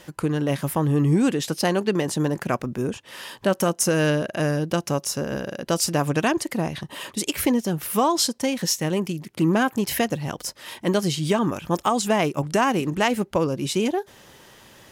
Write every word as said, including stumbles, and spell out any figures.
kunnen leggen van hun huurders. Dat zijn ook de mensen met een krappe beurs. Dat, dat, uh, uh, dat, dat, uh, dat ze daarvoor de ruimte krijgen. Dus ik vind het een valse tegenstelling die het klimaat niet verder helpt. En dat is jammer. Want als wij ook daarin blijven polariseren,